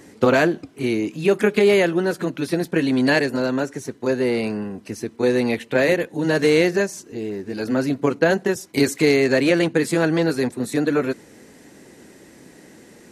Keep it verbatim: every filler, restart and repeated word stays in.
electoral. Eh, y yo creo que ahí hay algunas conclusiones preliminares nada más que se pueden, que se pueden extraer. Una de ellas, eh, de las más importantes, es que daría la impresión, al menos en función de los